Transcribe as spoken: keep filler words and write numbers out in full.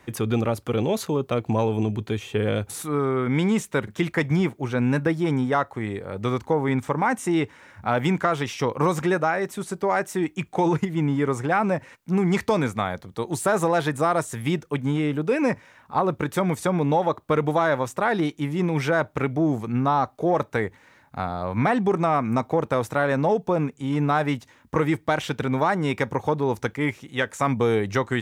Це один раз переносили, так, мало воно бути ще... Міністр кілька днів уже не дає ніякої додаткової інформації. Він каже, що розглядає цю ситуацію, і коли він її розгляне, ну, ніхто не знає. Тобто усе залежить зараз від однієї людини, але при цьому всьому Новак перебуває в Австралії, і він уже прибув на корти Мельбурна, на корти Australian Open, і навіть провів перше тренування, яке проходило в таких, як сам би Джокович